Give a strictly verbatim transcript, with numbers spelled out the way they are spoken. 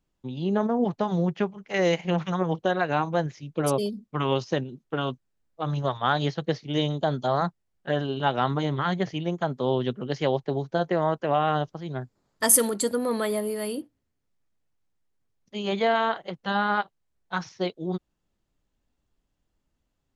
Y no me gustó mucho porque no me gusta la gamba en sí, pero, Sí. pero, se- pero a mi mamá y eso que sí le encantaba, el- la gamba y demás, ella sí le encantó. Yo creo que si a vos te gusta, te va, te va a fascinar. ¿Hace mucho tu mamá ya vive ahí? Y ella está hace un